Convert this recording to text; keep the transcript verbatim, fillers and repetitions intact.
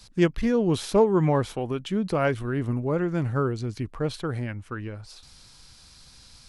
The appeal was so remorseful that Jude's eyes were even wetter than hers as he pressed her hand for yes.